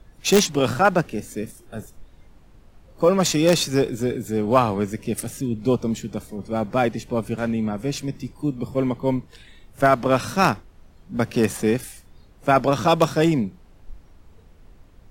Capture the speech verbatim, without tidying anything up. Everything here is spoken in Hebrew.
כשיש ברכה בכסף, אז כל מה שיש זה, זה, זה וואו, איזה כיף, הסעודות המשותפות, והבית, יש פה אווירה נעימה, ויש מתיקות בכל מקום, והברכה בכסף, והברכה בחיים.